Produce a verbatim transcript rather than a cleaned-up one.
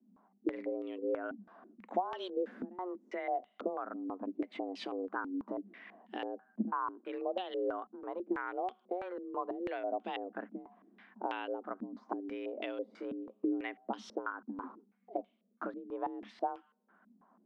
del Green New Deal. Quali differenze corrono, perché ce ne sono tante, eh, tra il modello americano e il modello europeo, perché eh, la proposta di E U C non è passata, è così diversa?